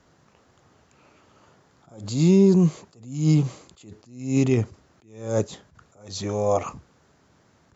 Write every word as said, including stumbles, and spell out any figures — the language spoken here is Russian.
один три четыре пять озер